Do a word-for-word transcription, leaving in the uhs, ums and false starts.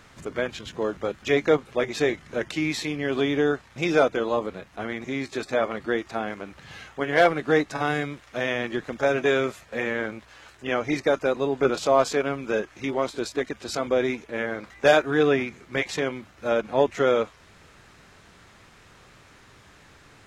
the bench and scored. But Jacob, like you say, a key senior leader, he's out there loving it. I mean, he's just having a great time. And when you're having a great time and you're competitive and, you know, he's got that little bit of sauce in him that he wants to stick it to somebody, and that really makes him an ultra